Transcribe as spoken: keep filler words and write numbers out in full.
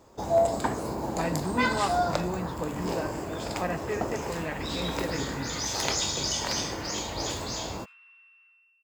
Balduino acudió en su ayuda para hacerse con la regencia del príncipe.